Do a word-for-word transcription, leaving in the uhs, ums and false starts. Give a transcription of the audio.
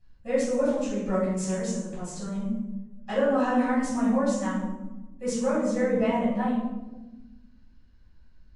"There's the whiffle tree broken, sir," said the postillion. "I don't know how to harness my horse now. This road is very bad at night."